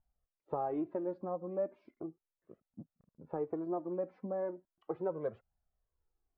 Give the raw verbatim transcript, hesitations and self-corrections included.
Θα ήθελες να δουλέψουμε... Θα ήθελες να δουλέψουμε... Όχι να δουλέψουμε.